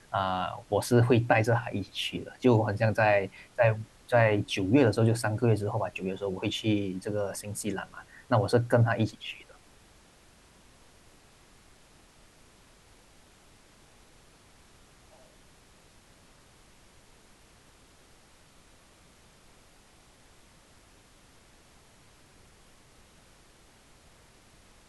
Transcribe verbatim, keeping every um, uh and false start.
啊、我是会带着他一起去的，就好像在在在九月的时候，就三个月之后吧，九月的时候我会去这个新西兰嘛，那我是跟他一起去的。